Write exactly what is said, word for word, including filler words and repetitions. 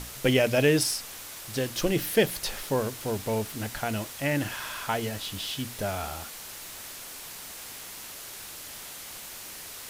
But yeah, that is the twenty-fifth for, for both Nakano and Hayashishita.